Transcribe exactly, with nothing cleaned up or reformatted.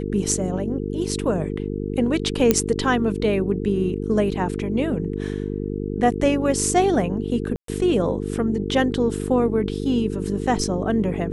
be sailing eastward, in which case the time of day would be late afternoon. That they were sailing he could feel from the gentle forward heave of the vessel under him.